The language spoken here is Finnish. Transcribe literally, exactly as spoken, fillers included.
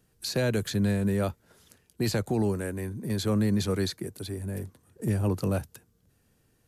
säädöksineen ja lisäkuluineen, niin, niin se on niin iso riski, että siihen ei, ei haluta lähteä.